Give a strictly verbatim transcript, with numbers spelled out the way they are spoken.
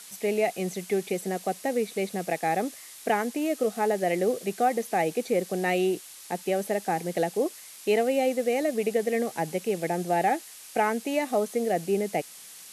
Australia institute చేసిన కొత్త విశ్లేషణ ప్రకారం ప్రాంతీయ గృహాల ధరలు రికార్డు స్థాయికి చేరుకున్నాయి. అత్యవసర కార్మికులకు ఇరవై ఐదు వేల విడిగదులను అద్దెకి ఇవ్వడం ద్వారా ప్రాంతీయ హౌసింగ్ రద్దీని తగ్గి